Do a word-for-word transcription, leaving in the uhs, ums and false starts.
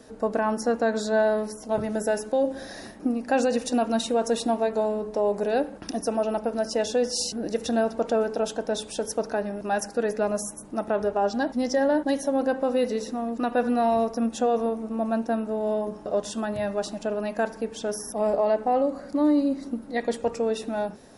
po bramce, także stanowimy zespół. Każda dziewczyna wnosiła coś nowego do gry, co może na pewno cieszyć. Dziewczyny odpoczęły troszkę też przed spotkaniem w mecz, który jest dla nas naprawdę ważny w niedzielę. No i co mogę powiedzieć? No, na pewno tym przełomowym momentem było otrzymanie właśnie czerwonej kartki przez Olę Paluch. No i jakoś poczułyśmy